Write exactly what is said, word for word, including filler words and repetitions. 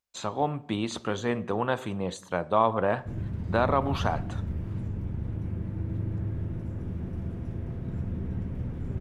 El segon pis presenta una finestra d'obra d'arrebossat.